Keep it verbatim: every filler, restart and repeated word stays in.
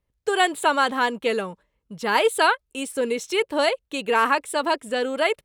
तुरन्त समाधान कयलहुँ जाहिसँ ई सुनिश्चित होय कि ग्राहकसभक जरूरति